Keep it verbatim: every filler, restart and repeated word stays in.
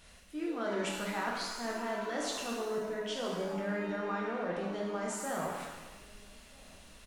Few mothers, perhaps, have had less trouble with their children during their minority than myself.